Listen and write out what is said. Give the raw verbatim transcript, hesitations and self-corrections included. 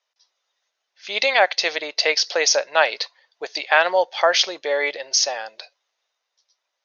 Feeding activity takes place at night, with the animal partially buried in sand.